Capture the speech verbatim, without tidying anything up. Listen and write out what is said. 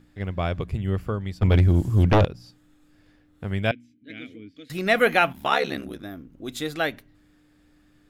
going to buy, but can you refer me somebody who, who does? I mean, that's, that was... He never got violent with them, which is like...